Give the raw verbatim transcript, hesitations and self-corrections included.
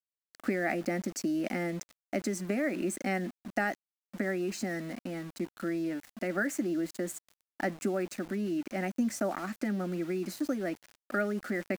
queer identity, and it just varies. And that variation and degree of diversity was just a joy to read. And I think so often when we read, especially like early queer fiction